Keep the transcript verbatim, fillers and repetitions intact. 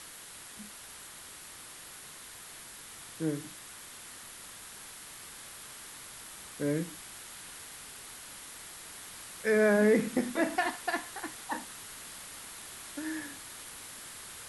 Mmh. Ouais. Ouais.